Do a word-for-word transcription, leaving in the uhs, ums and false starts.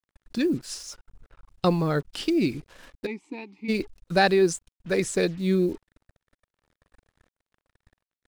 deuce, a marquis. They said he, that is, they said you